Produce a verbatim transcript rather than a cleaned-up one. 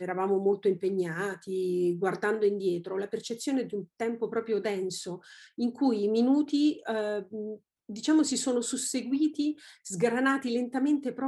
eravamo molto impegnati, guardando indietro, la percezione di un tempo proprio denso, in cui i minuti, eh, diciamo, si sono susseguiti, sgranati lentamente proprio